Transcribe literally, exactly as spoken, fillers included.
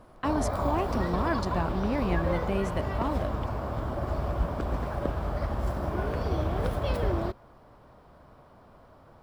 I was quite alarmed about Miriam in the days that followed.